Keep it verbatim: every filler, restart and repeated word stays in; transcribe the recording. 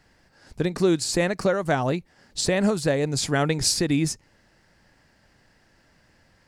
that includes Santa Clara Valley, San Jose, and the surrounding cities.